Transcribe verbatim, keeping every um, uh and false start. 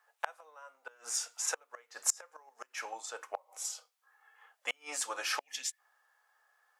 Averlanders celebrated several rituals at once. These were the shortest